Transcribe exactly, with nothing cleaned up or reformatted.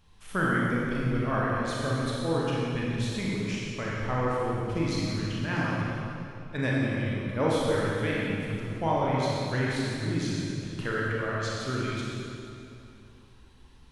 affirming that Penguin art has from its origin been distinguished by a powerful and pleasing originality, and that we may look elsewhere in vain for the qualities of grace and reason that characterize its earliest